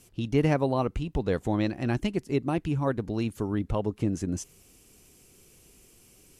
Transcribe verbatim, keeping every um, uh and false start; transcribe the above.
he did have a lot of people there for him. And, and I think it's, it might be hard to believe for Republicans in the